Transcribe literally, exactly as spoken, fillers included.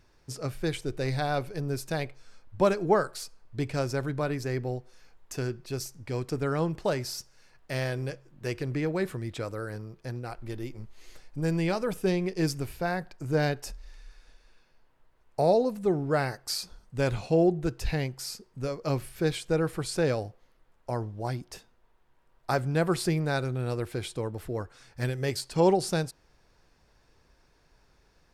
of fish that they have in this tank, but it works because everybody's able to just go to their own place and they can be away from each other and, and not get eaten. And then the other thing is the fact that all of the racks that hold the tanks the, of fish that are for sale are white. I've never seen that in another fish store before, and it makes total sense.